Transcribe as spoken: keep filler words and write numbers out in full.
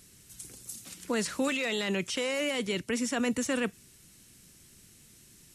Pues Julio, en la noche de ayer precisamente se reportó